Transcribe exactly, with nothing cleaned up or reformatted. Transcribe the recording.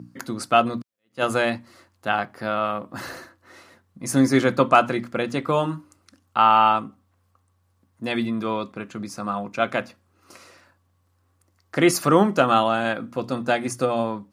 tu spadnuté reťaze, tak uh, myslím si, že to patrí k pretekom a nevidím dôvod, prečo by sa malo čakať. Chris Froome tam ale potom takisto